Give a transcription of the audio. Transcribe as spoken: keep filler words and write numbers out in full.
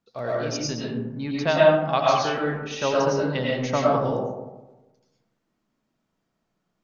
are east in Newtown, Oxford, Shelton, and Trumbull.